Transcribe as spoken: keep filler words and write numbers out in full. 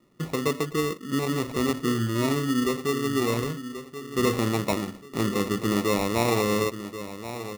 El dato que no me suena así muy lejos del lugar, pero son montañas. Entonces tienes que hablar